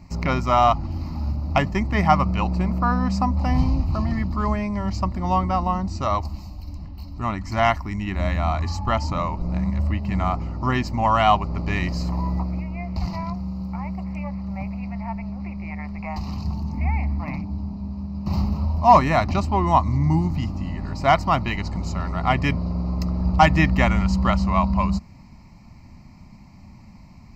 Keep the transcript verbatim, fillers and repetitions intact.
because uh, I think they have a built-in for something, for maybe brewing or something along that line. So we don't exactly need a uh, espresso thing if we can uh, raise morale with the base. A few years from now, I could see us maybe even having movie theaters again. Seriously. Oh yeah, just what we want, movie theaters. That's my biggest concern, right? I did, I did get an espresso outpost.